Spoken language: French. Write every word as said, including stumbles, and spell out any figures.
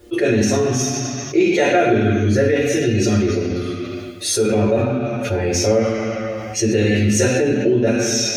toute connaissance est capable de vous avertir les uns les autres. Cependant, frères et sœurs, c'est avec une certaine audace